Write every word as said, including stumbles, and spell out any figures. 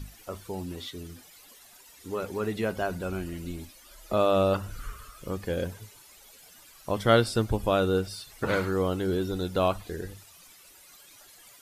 a full mission. What What did you have to have done on your knee? Uh, okay. I'll try to simplify this for everyone who isn't a doctor.